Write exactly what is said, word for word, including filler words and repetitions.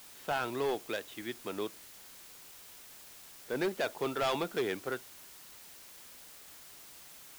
สร้างโลกและชีวิตมนุษย์แต่เนื่องจากคนเราไม่เคยเห็นพระ